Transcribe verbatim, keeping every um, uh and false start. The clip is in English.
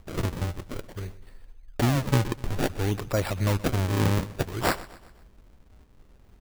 They have no